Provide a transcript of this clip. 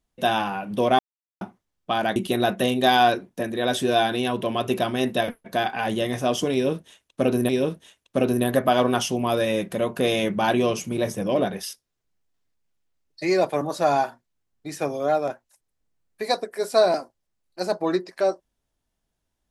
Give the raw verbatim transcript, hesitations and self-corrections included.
dorada para que quien la tenga tendría la ciudadanía automáticamente acá, allá en Estados Unidos, pero tendrían, pero tendrían que pagar una suma de creo que varios miles de dólares. Sí, la famosa visa dorada. Fíjate que esa, esa política